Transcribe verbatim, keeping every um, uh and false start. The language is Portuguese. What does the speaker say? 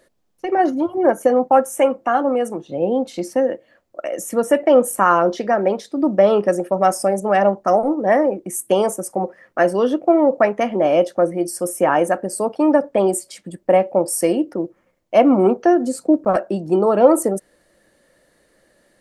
Você imagina, você não pode sentar no mesmo. Gente, isso é- é, se você pensar, antigamente tudo bem que as informações não eram tão, né, extensas como, mas hoje com, com a internet, com as redes sociais, a pessoa que ainda tem esse tipo de preconceito é muita, desculpa, ignorância.